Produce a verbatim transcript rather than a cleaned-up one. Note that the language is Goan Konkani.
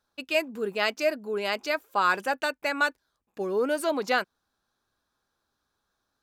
अमेरिकेंत भुरग्यांचेर गुळयांचे फार जातात तें मात पळोव नजो म्हज्यान.